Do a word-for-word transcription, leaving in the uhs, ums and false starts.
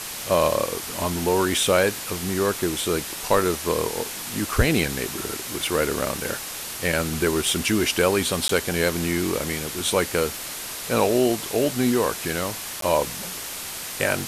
uh, on the Lower East Side of New York. It was like part of a Ukrainian neighborhood. It was right around there. And there were some Jewish delis on Second Avenue. I mean, it was like a an old, old New York, you know. Um, and